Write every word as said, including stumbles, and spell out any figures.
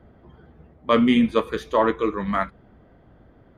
by means of historical romance.